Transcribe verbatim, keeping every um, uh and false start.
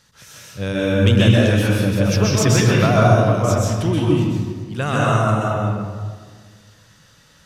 Euh, mais il a déjà fait un choix, mais c'est vrai que là, c'est plutôt, il, il a un,